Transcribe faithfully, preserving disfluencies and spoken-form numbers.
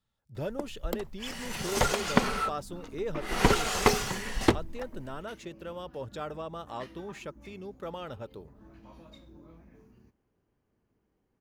ધનુષ અને તીરની શોધનું નવીન પાસું એ હતું કે તીરથી અત્યંત નાના ક્ષેત્રમાં પહોંચાડવામાં આવતું શક્તિનું પ્રમાણ હતું.